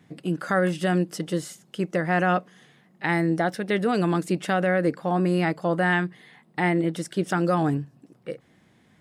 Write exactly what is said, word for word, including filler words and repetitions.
encourage them to just keep their head up. And that's what they're doing amongst each other. They call me, I call them, and it just keeps on going.